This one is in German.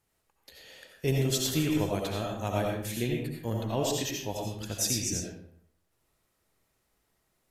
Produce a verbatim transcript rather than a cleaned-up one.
Industrieroboter arbeiten flink und ausgesprochen präzise.